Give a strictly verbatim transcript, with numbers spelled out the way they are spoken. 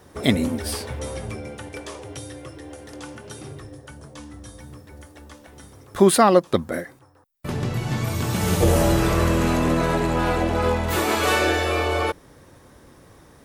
innings. Pusalat Tabe.